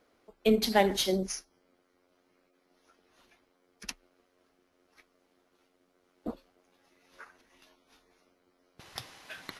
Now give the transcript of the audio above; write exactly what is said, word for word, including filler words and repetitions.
interventions.